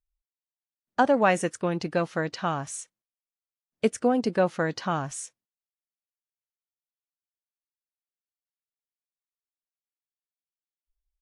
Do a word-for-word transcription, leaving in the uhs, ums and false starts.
Otherwise it's going to go for a toss. It's going to go for a toss.